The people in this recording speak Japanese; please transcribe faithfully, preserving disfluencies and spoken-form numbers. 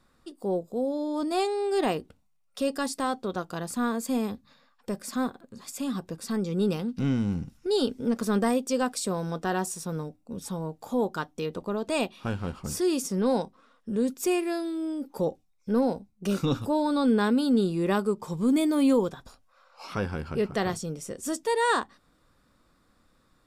以降ごねんぐらい経過した後だからせんはっぴゃくさんじゅうにねんになんかその第一楽章をもたらすそのその効果っていうところで、はいはいはい、スイスのルツェルン湖の月光の波に揺らぐ小舟のようだと言ったらしいんです。そしたら